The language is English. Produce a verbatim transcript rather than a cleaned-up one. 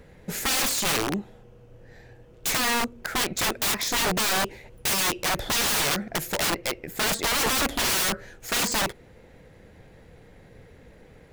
force you to create, to actually be a employer, a, a, first you're an employer, first employer.